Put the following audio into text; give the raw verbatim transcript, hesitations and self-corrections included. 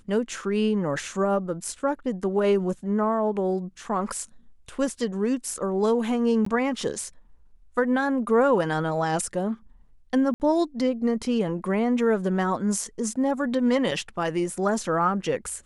No tree nor shrub obstructed the way with gnarled old trunks, twisted roots, or low-hanging branches, for none grow in Unalaska, and the bold dignity and grandeur of the mountains is never diminished by these lesser objects.